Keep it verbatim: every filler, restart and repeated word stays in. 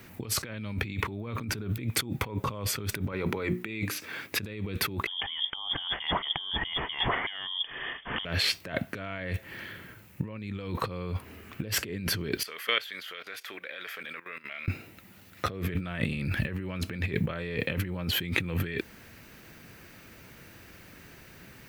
What's going on, people? Welcome to the Big Talk podcast hosted by your boy Biggs. Today we're talking slash that guy, Ronnie Loko. Let's get into it. So first things first, let's talk the elephant in the room, man. covid nineteen. Everyone's been hit by it. Everyone's thinking of it.